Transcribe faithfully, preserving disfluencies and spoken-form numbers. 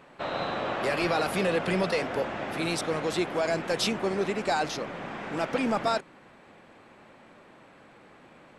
E arriva alla fine del primo tempo. Finiscono così quarantacinque minuti di calcio. Una prima parte